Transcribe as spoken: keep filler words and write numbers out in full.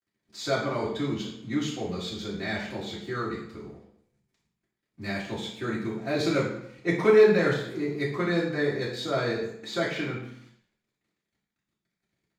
seven oh two's usefulness as a national security tool. National security tool. As an, it could end there, it could end there, its uh, section